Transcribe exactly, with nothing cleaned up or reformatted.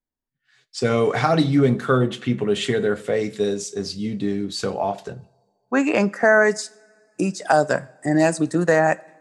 So how do you encourage people to share their faith as, as you do so often? We encourage each other. And as we do that,